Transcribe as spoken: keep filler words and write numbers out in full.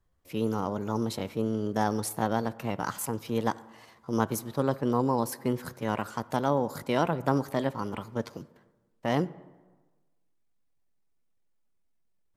فينا أو اللي هم شايفين ده مستقبلك هيبقى أحسن فيه، لأ، هما بيثبتوا لك إن هما واثقين في اختيارك حتى لو اختيارك ده مختلف عن رغبتهم. فاهم؟